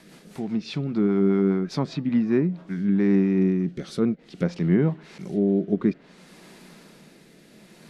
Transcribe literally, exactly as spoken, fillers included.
pour mission de sensibiliser les personnes qui passent les murs aux, aux questions